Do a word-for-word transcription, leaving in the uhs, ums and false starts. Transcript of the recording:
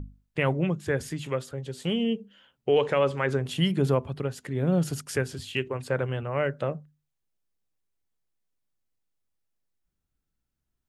Tem alguma que você assiste bastante assim? Ou aquelas mais antigas, ou a Patroa das Crianças, que você assistia quando você era menor e tal?